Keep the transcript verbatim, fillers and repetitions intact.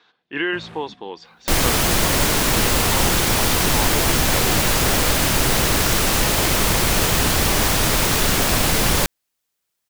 일요일 스포츠 스포츠